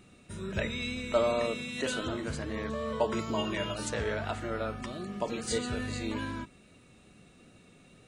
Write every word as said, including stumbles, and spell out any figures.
like तर त्यसो पनि कसै भने पब्लिकमा आउनेहरूलाई चाहिँ आफ्नो एउटा पब्लिक फेस भएपछि